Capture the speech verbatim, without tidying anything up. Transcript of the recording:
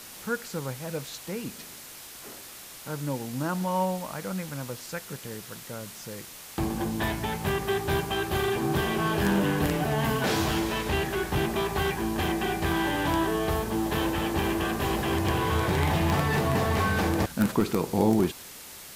perks of a head of state. I have no limo. I don't even have a secretary, for God's sake. And of course, they'll always